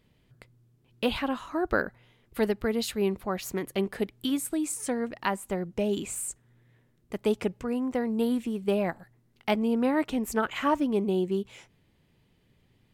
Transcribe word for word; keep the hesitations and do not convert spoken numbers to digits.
It had a harbor for the British reinforcements and could easily serve as their base, that they could bring their navy there. And the Americans not having a navy,